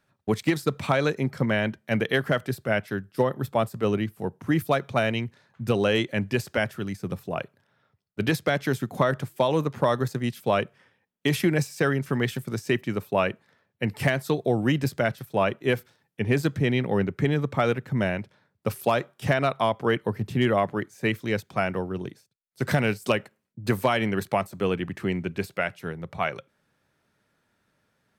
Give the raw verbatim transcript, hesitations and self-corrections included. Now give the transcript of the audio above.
which gives the pilot in command and the aircraft dispatcher joint responsibility for pre-flight planning, delay, and dispatch release of the flight. The dispatcher is required to follow the progress of each flight, issue necessary information for the safety of the flight, and cancel or redispatch a flight if, in his opinion or in the opinion of the pilot of command, the flight cannot operate or continue to operate safely as planned or released. So kind of it's like dividing the responsibility between the dispatcher and the pilot.